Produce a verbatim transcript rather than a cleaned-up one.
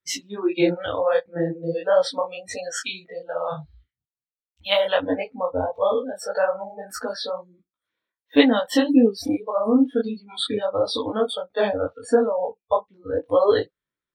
i sit liv igen, og at man øh, lader som om ingenting er sket, eller, ja, eller man ikke må være vred. Altså, der er jo nogle mennesker, som finder tilgivelsen i vreden, fordi de måske har været så undertrykt, der har i hvert fald selv oplevet, at vrede